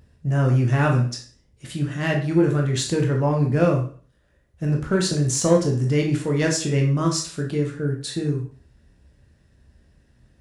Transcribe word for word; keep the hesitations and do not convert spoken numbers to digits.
No, you haven't. If you had, you would have understood her long ago. And the person insulted the day before yesterday must forgive her too.